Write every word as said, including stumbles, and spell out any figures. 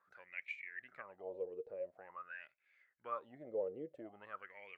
until next year. And he kind of goes over the time frame on that. But you can go on YouTube, and they have like all their